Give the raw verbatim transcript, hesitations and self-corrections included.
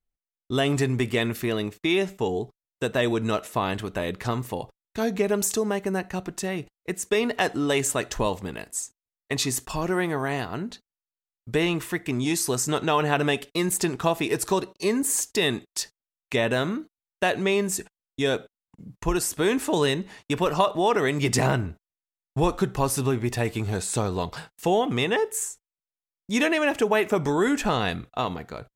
Langdon began feeling fearful that they would not find what they had come for. Go get him, still making that cup of tea. It's been at least like twelve minutes. And she's pottering around, being freaking useless, not knowing how to make instant coffee. It's called instant. Get him? That means you put a spoonful in, you put hot water in, you're done. What could possibly be taking her so long? Four minutes? You don't even have to wait for brew time. Oh my God.